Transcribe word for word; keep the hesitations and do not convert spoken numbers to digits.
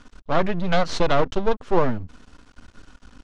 Why did you not set out to look for him?"